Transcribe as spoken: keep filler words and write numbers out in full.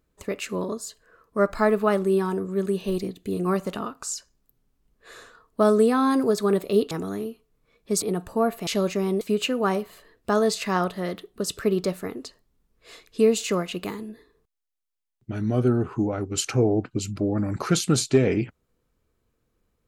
rituals were a part of why Leon really hated being Orthodox. While Leon was one of eight family, his in a poor family, children, future wife, Bella's childhood was pretty different. Here's George again. My mother, who I was told was born on Christmas Day,